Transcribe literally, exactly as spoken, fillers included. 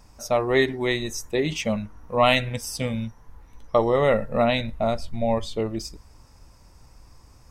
As a railway station, Rhein-Messung, however, Rhein has more services.